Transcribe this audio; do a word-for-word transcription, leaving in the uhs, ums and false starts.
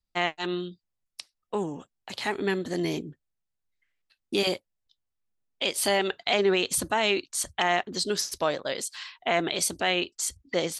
Um, oh, I can't remember the name. Yeah, it's um anyway, it's about uh there's no spoilers. Um, it's about there's